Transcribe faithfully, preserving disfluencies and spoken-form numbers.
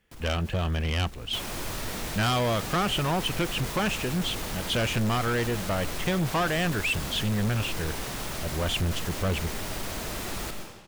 downtown Minneapolis. Now, uh, Crossan also took some questions. That session moderated by Tim Hart Anderson, Senior Minister at Westminster Presbytery.